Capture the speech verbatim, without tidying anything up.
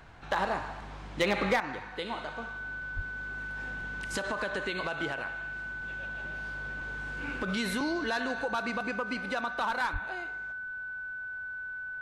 Tak haram. Jangan pegang je. Tengok tak apa. Siapa kata tengok babi haram? Pergi zoo lalu kok babi-babi-babi pejam mata haram. Eh